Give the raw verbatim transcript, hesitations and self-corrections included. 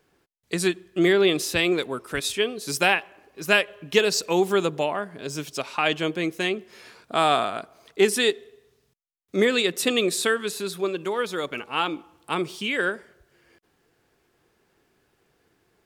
Is it merely in saying that we're Christians? Is that, does that get us over the bar as if it's a high-jumping thing? Uh, is it merely attending services when the doors are open? I'm, I'm here.